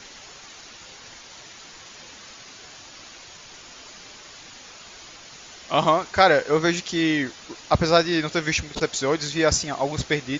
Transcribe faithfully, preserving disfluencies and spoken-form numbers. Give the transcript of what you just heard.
Aham, cara, eu vejo que, apesar de não ter visto muitos episódios, vi assim, alguns perdidos.